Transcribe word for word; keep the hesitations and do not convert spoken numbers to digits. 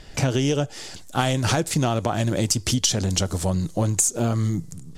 Karriere ein Halbfinale bei einem A T P Challenger gewonnen. Und ähm,